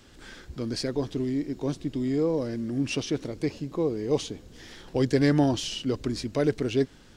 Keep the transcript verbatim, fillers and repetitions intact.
donde se ha constituido en un socio estratégico de O C E. Hoy tenemos los principales proyectos